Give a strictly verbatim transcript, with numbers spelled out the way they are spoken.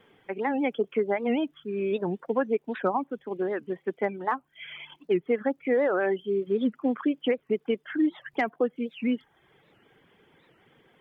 Là, il y a quelques années, qui donc, propose des conférences autour de, de ce thème-là. Et c'est vrai que euh, j'ai, j'ai vite compris que c'était plus qu'un processus